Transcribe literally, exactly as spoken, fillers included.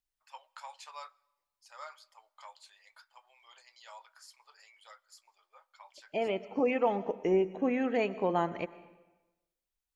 tavuk kalçalar sever misin, tavuk kalçayı? En, tavuğun böyle en yağlı kısmıdır, en güzel kısmıdır da kalça kısmı. Evet, koyu renk, e, koyu renk olan et.